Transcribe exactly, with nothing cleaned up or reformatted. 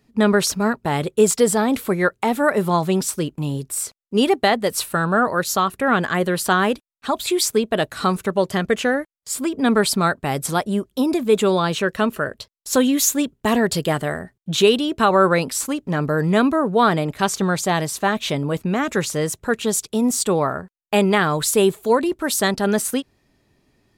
Number Smart Bed is designed for your ever-evolving sleep needs. Need a bed that's firmer or softer on either side? Helps you sleep at a comfortable temperature? Sleep Number Smart Beds let you individualize your comfort, so you sleep better together. J D Power ranks Sleep Number number one in customer satisfaction with mattresses purchased in-store. And now save forty percent on the Sleep